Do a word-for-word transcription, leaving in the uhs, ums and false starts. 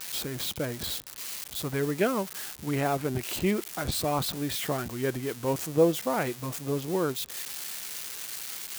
save space. So there we go. We have an acute isosceles triangle. You had to get both of those right, both of those words.